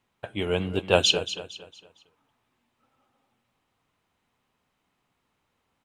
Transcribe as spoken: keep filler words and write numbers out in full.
You're in the desert.